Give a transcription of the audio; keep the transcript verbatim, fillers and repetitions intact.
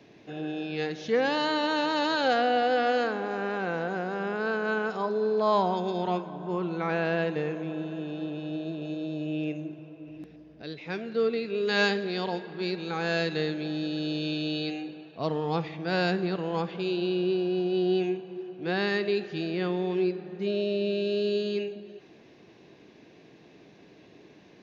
يشاء الله رب العالمين. الحمد لله رب العالمين الرحمن الرحيم مالك يوم الدين